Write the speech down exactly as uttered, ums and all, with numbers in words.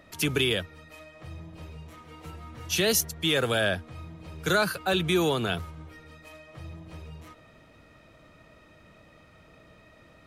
октябре. Часть первая. Крах Альбиона.